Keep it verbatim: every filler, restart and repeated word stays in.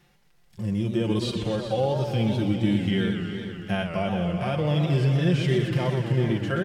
And you'll be able to support all the things that we do here at Bible Lane. Bible Lane is a ministry of Calvary Community Church.